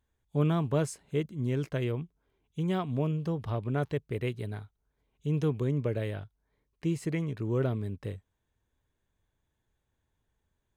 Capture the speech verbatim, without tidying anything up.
ᱚᱱᱟ ᱵᱟᱥ ᱦᱮᱡ ᱧᱮᱞ ᱛᱟᱭᱚᱢ ᱤᱧᱟᱹᱜ ᱢᱚᱱ ᱫᱚ ᱵᱷᱟᱵᱽᱱᱟ ᱛᱮ ᱯᱮᱨᱮᱡ ᱮᱱᱟ ᱾ ᱤᱧ ᱫᱚ ᱵᱟᱹᱧ ᱵᱟᱰᱟᱭᱟ ᱛᱤᱥ ᱨᱮᱧ ᱨᱩᱣᱟᱹᱲᱟ ᱢᱮᱱᱛᱮ ᱾